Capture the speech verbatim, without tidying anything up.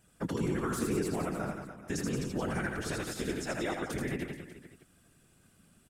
Temple University is one of them. This means one hundred percent of students have the opportunity to